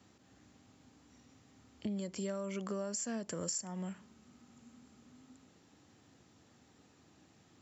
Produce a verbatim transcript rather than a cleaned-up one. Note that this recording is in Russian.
Нет, я уже голоса этого summer